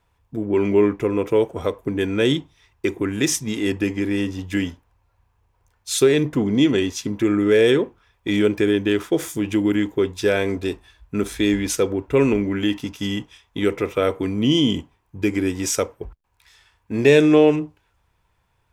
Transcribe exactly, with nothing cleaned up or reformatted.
ɓuɓol ngol tolnoto ko hakkunde nayi e ko lesɗi e degereji joyi. So en tugnima e cimtol weeyo e yontere nde fof jogori ko jangde no feewi sabu tolno ngu lekiki yottota ko ni degereji sappo. Nden noon